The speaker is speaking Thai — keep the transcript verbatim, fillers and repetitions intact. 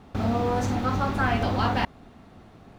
เออฉันก็เข้าใจแต่ว่าแบบ